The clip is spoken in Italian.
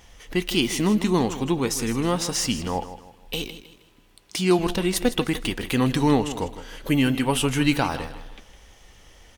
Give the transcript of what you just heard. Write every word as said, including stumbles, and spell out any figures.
Perché se non ti conosco tu puoi essere per me un assassino e ti devo portare rispetto perché? Perché non ti conosco, quindi non ti posso giudicare.